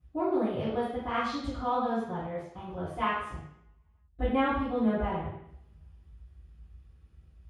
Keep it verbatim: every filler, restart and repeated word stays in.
Formerly, it was the fashion to call those letters Anglo Saxon, but now people know better.